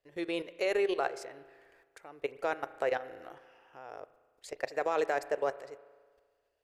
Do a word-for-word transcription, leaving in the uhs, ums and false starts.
hyvin erilaisen Trumpin kannattajan sekä sitä vaalitaistelua että sit